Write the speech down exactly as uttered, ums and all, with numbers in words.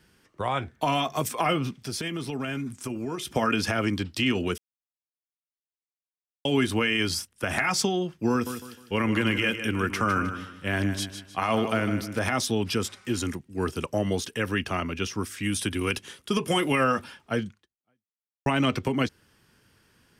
Ron? Uh, I was the same as Loren. The worst part is having to deal with. Always weigh is the hassle worth what I'm going to get in return, and I'll and the hassle just isn't worth it almost every time. I just refuse to do it to the point where I try not to put my